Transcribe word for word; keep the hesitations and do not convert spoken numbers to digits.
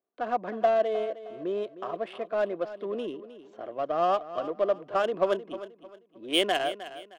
तः भण्डारे मे आवश्यकानि वस्तूनि सर्वदा अनुपलब्धानि भवन्ति, येन